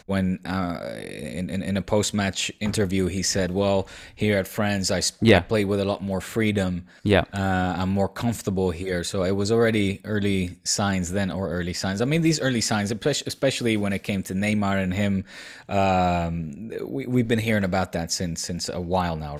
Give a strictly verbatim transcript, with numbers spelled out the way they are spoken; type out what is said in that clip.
when uh, in, in in a post-match interview he said, "Well, here at France, I, yeah. I play with a lot more freedom. Yeah, uh, I'm more comfortable here." So it was already early signs then, or early signs. I mean, these early signs, especially when it came to Neymar and him, um, we we've been hearing about that since since a while now.